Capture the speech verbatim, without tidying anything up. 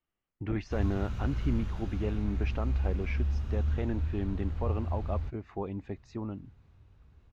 Durch seine antimikrobiellen Bestandteile schützt der Tränenfilm den vorderen Augapfel vor Infektionen.